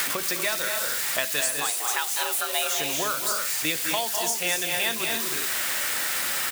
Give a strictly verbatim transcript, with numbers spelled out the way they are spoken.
put together at this point. That's how information works. The occult is hand in hand with it.